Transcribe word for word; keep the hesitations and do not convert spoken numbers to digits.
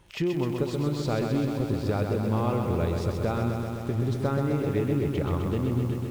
چھُ مُلکَس منٛز ساروِی کھۄتہٕ زِیٛادٕ مال ڈُلٲے سپدان تہٕ ہندوستانی ریلوے چہِ آمدنی ہُنٛد